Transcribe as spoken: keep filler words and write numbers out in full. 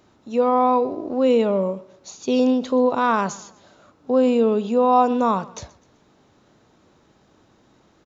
You will sing to us, will you not?